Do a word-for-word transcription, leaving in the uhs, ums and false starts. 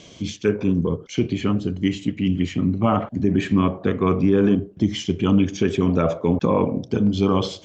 i szczepień, bo trzy tysiące dwieście pięćdziesiąt dwa, gdybyśmy od tego odjęli tych szczepionych trzecią dawką, to ten wzrost